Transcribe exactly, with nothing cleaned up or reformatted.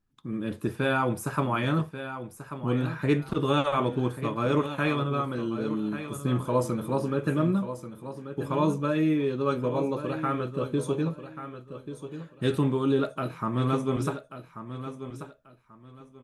م- ارتفاع ومساحة معينة، ارتفاع ومساحة معينة، والحاجات دي بتتغير على طول، والحاجات دي فغيروا بتتغير الحاجة على وأنا طول، بعمل فغيروا الحاجة وأنا التصميم. بعمل خلاص أنا خلاص بقيت التصميم، المبنى، خلاص أنا خلاص بقيت وخلاص المبنى، بقى إيه يا دوبك وخلاص ببلط بقى ورايح ايه يا أعمل دوبك ترخيص وكده. ببلط ورايح اعمل ترخيص وكده. لقيتهم بيقول لي لأ الحمام لازم لقيتهم بيقول لي مساحة. لا الحمام لازم مساحة.